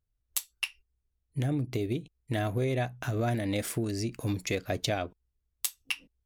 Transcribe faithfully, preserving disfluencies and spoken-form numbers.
Namutebi nahwera abaana n'efuuzi omu kicweka kyabo.